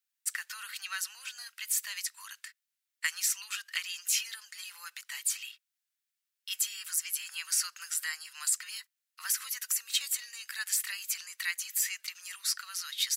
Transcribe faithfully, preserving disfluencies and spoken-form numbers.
с которых невозможно представить город. Они служат ориентиром для его обитателей. Идея возведения высотных зданий в Москве восходит к замечательной градостроительной традиции древнерусского зодчества.